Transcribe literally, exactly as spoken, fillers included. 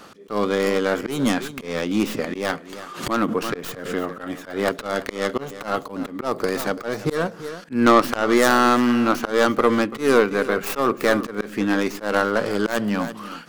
de las viñas, que allí se haría, bueno, pues se reorganizaría toda aquella cosa, estaba contemplado que desapareciera. Nos habían, nos habían prometido desde Repsol que antes de finalizar el año